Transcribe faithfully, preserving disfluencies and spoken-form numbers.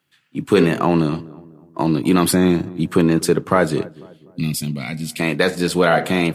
you putting it on the, on the, you know what I'm saying? You putting it into the project. You know what I'm saying? But I just can't, that's just where I came